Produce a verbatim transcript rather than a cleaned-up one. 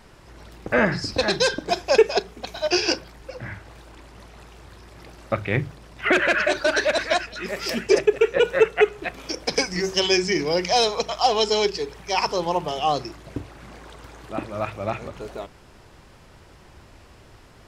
Oke. خليه يزيد انا ما سويت شيء قاعد احط مربع عادي. لحظه لحظه لحظه